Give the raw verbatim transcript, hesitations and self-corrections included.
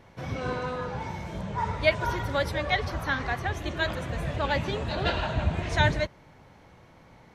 Երկուսից ոչ մեկ էլ չցանկացավ, ստիպված էս թողեցինք, շարժվեց